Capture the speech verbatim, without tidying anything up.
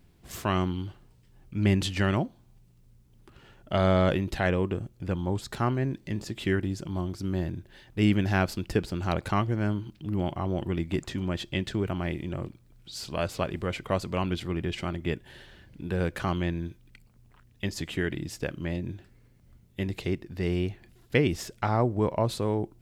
from Men's Journal uh, entitled The Most Common Insecurities Amongst Men. They even have some tips on how to conquer them. We won't, I won't really get too much into it. I might, you know, slightly brush across it, but I'm just really just trying to get the common insecurities that men indicate they face. I will also